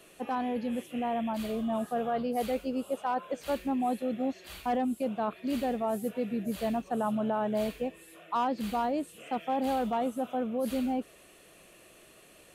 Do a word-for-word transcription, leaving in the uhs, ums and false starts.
बिस्मिल्लाहिर्रहमानिर्रहीम। मैं ऊपर वाली हैदर टीवी के साथ इस वक्त मैं मौजूद हूँ हरम के दाखिली दरवाजे पे बीबी ज़ैनब सलामुल्लाह अलैहा के। आज बाईस सफ़र है और बाईस सफ़र वो दिन है